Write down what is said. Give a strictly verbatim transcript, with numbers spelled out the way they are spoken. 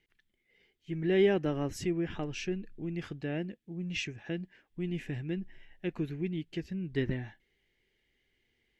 Yemla-aɣ-d aɣaḍsi wi iḥeṛcen, win ixeddɛen, win icebḥen, win ifehmen akked win yekkaten ddreɛ.